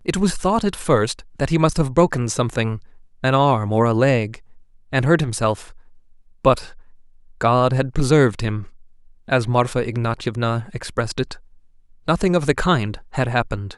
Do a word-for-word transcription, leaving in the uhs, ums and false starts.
It was thought at first that he must have broken something, an arm or a leg, and hurt himself, but God had preserved him, as Marfa Ignatyevna expressed it. Nothing of the kind had happened.